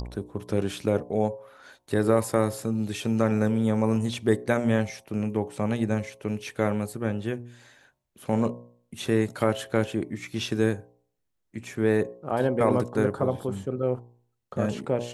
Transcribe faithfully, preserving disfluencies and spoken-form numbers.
yaptığı kurtarışlar, o ceza sahasının dışından Lamine Yamal'ın hiç beklenmeyen şutunu, doksan'a giden şutunu çıkarması bence. Sonra şey, karşı karşıya üç kişi de üç ve iki Aynen benim aklımda kaldıkları kalan pozisyon. pozisyonda o. Karşı Yani karşıya